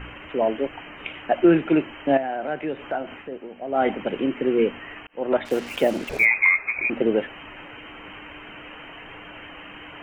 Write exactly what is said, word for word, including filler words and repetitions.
sualdık. Özgürlük radyo stansiyası olaydı bir interview uğurlaştırıp dikenimiz. Interview.